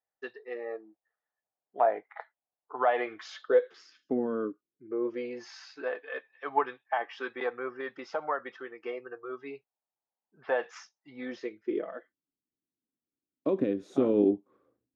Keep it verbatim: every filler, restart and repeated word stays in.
in like writing scripts for movies. It, it, it wouldn't actually be a movie. It'd be somewhere between a game and a movie that's using V R. Okay, so